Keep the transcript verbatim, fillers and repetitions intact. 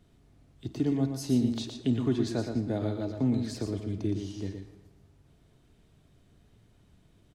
Этермоцинч энэхүү жагсаалтанд байгааг албан их сурвалж мэдээллээ.